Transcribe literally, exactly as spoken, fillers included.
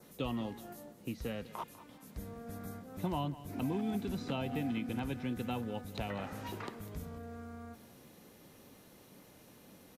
Donald, he said. Come on, I'll move you into the side then and you can have a drink at that water tower.